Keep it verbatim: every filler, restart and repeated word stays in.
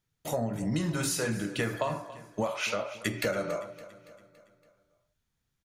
Prends les mines de sel de Khevra, Ouarcha et Kalaba.